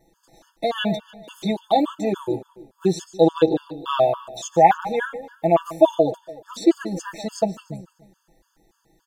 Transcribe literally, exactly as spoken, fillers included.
And if you undo this little uh, strap here and unfold, you see it's actually something